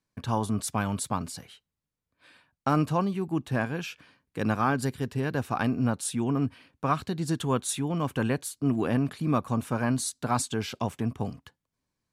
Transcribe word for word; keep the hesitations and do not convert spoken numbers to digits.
zweitausendzweiundzwanzig. António Guterres, Generalsekretär der Vereinten Nationen, brachte die Situation auf der letzten U N-Klimakonferenz drastisch auf den Punkt.